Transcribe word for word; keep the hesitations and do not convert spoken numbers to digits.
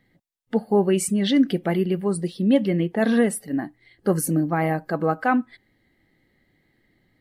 Пуховые снежинки парили в воздухе медленно и торжественно, то взмывая к облакам,